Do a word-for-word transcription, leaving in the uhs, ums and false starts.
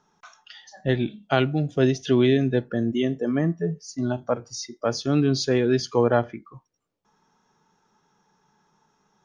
El álbum fue distribuido independientemente, sin la participación de un sello discográfico.